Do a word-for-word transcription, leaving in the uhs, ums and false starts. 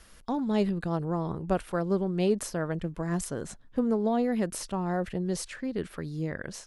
All might have gone wrong but for a little maidservant of Brass's, whom the lawyer had starved and mistreated for years.